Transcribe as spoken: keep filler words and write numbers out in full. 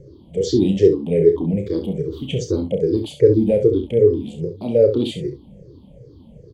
Si legge un breve comunicato dell'ufficio stampa dell'ex candidato del peronismo alla presidenza.